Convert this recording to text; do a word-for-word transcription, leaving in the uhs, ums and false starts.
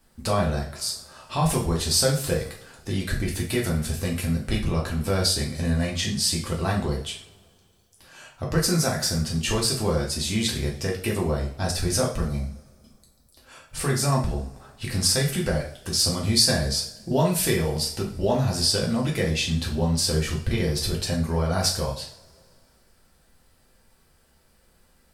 dialects, half of which are so thick that you could be forgiven for thinking that people are conversing in an ancient secret language. A Briton's accent and choice of words is usually a dead giveaway as to his upbringing. For example, you can safely bet that someone who says one feels that one has a certain obligation to one's social peers to attend Royal Ascot